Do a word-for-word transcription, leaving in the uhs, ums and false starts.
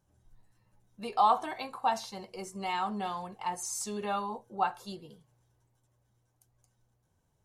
The author in question is now known as Pseudo Waqidi.